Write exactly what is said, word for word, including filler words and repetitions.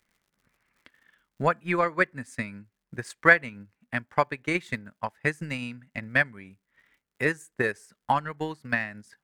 What you are witnessing, the spreading and propagation of his name and memory, is this honorable man's